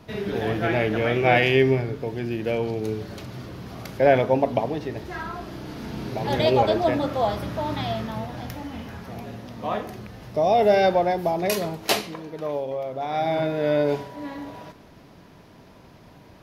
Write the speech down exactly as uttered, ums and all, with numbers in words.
Ôi, cái này nhớ ngay mà có cái gì đâu. Cái này là có mặt bóng ấy chị này. Bóng ở đây có cái nguồn một của Zippo này nó ấy không này? Có. Có ở đây bọn em bán hết rồi. Cái đồ đã